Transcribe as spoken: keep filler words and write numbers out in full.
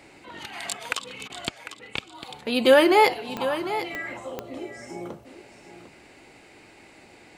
Are you doing it? Are you doing it?